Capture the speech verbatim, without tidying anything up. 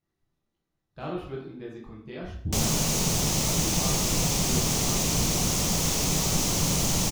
Dadurch wird in der Sekundärspur